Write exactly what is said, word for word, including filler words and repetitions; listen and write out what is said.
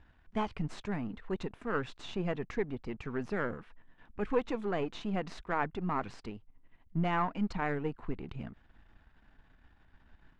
that constraint which at first she had attributed to reserve, but which of late she had ascribed to modesty, now entirely quitted him.